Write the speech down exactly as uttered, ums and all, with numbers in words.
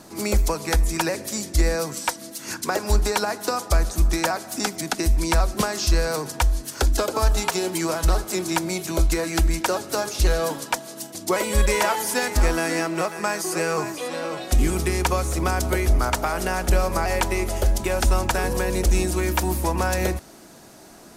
Me forget the lucky girls. My mood they light up, I today active, you take me out my shell. Top of the game, you are not in the middle, girl, you be top top shell. When you dey absent, girl, I am not myself. You dey boss in my brain, my panadol, my headache. Girl, sometimes many things way fool for my head.